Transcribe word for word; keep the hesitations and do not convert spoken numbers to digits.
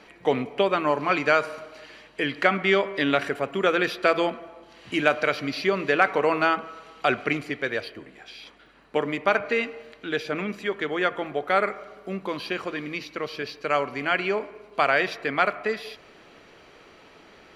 con toda normalidad el cambio en la jefatura del Estado y la transmisión de la corona al Príncipe de Asturias. Por mi parte, les anuncio que voy a convocar un Consejo de Ministros extraordinario para este martes